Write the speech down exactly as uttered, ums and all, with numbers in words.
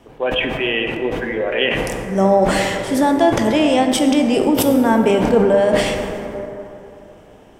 What should be go through your head? No, Susan, the Tari and Chundri the Uzum Nambe Gubler.